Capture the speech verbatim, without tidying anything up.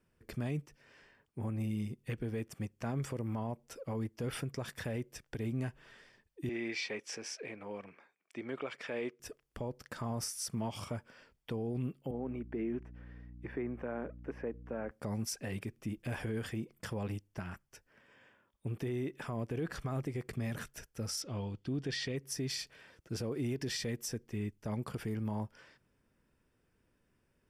gemeint, wo ich eben mit diesem Format auch in die Öffentlichkeit bringen will. Ich schätze es enorm. Die Möglichkeit, Podcasts zu machen, Ton ohne Bild, ich finde, das hat eine ganz eigene, eine hohe Qualität. Und ich habe den Rückmeldungen gemerkt, dass auch du das schätzt, dass auch ihr das schätzt. Ich danke vielmals.